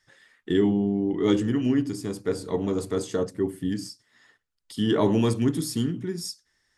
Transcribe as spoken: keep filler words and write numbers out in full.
Eu, eu admiro muito, assim, as peças, algumas das peças de teatro que eu fiz, que algumas muito simples,